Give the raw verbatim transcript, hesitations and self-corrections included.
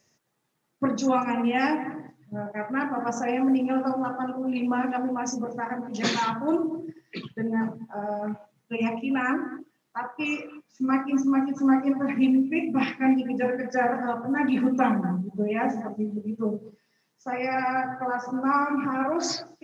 perjuangannya, karena bapak saya meninggal tahun delapan puluh lima, kami masih bertahan tiga tahun dengan uh, keyakinan, tapi semakin semakin semakin terhimpit, bahkan dikejar-kejar uh, pernah di hutan, gitu ya, seperti begitu. Saya kelas enam harus